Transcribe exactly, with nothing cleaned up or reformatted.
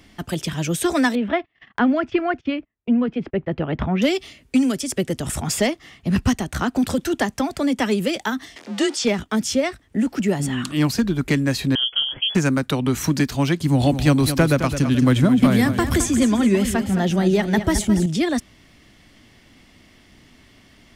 après le tirage au sort, on arriverait à moitié-moitié. Une moitié de spectateurs étrangers, une moitié de spectateurs français. Et bien patatras, contre toute attente, on est arrivé à deux tiers, un tiers, le coup du hasard. Et on sait de, de quelle nationalité les amateurs de foot étrangers qui vont remplir nos stades à partir du mois de juin? Eh bien, pas précisément. L'UEFA qu'on a joint hier n'a pas su nous le dire.